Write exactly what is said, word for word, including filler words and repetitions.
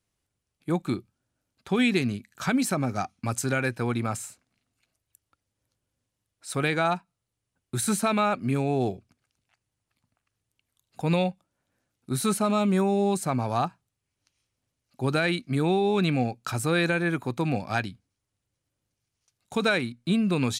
よくトイレに神様が祀られております。それが臼様明王。この臼様明王様は五代明王にも数えられることもあり、古代インドの